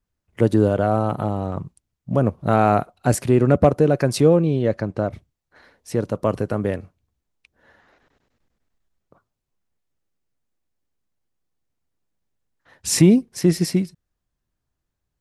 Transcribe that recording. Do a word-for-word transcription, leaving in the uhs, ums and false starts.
lo ayudara a, bueno, a, a escribir una parte de la canción y a cantar cierta parte también. Sí, sí, sí, sí.